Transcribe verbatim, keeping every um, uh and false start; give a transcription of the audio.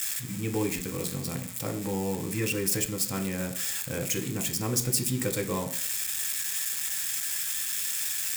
nie boję się tego rozwiązania, tak? Bo wie, że jesteśmy w stanie, czy inaczej znamy specyfikę tego,